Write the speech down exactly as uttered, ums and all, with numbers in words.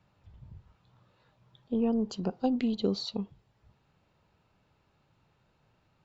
я на тебя обиделся